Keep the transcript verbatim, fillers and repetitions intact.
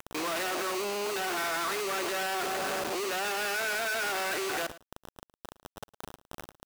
ويبغونها عوجا أولئك